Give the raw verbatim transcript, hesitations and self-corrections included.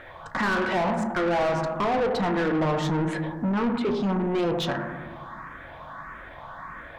Contacts aroused all the tender emotions known to human nature.